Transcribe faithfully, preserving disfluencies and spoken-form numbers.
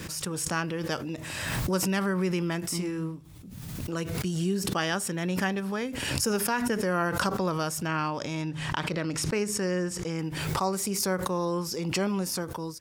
to a standard that n- was never really meant to like be used by us in any kind of way. So the fact that there are a couple of us now in academic spaces, in policy circles, in journalist circles,